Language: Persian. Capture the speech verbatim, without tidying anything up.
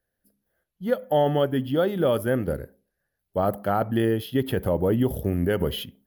یه آمادگیایی لازم داره. باید قبلش یه کتابایی خونده باشی.